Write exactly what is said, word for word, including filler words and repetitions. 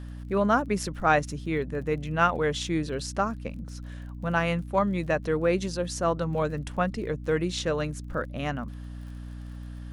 You will not be surprised to hear that they do not wear shoes or stockings, when I inform you that their wages are seldom more than twenty or thirty shillings per annum.